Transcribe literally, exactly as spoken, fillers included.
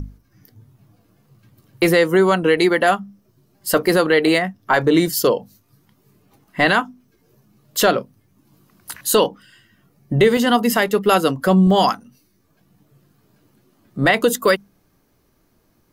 Is everyone ready बेटा? सबके सब रेडी है? आई बिलीव सो, है ना? चलो, सो division of the cytoplasm, come on. मैं कुछ क्वेश्चन